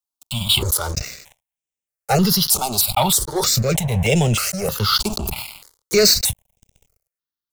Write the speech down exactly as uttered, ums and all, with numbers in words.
die ich empfand. Angesichts meines Ausbruchs wollte der Dämon schier versticken. Erst